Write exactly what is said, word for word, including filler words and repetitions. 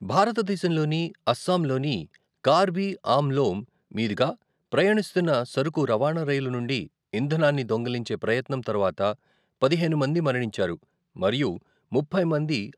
భారతదేశంలోని అస్సాంలోని కార్బి ఆంగ్లాంగ్ మీదుగా ప్రయాణిస్తున్న సరకు రవాణా రైలు నుండి ఇంధనాన్ని దొంగిలించే ప్రయత్నం తర్వాత పదిహేను మంది మరణించారు మరియు ముప్పై మంది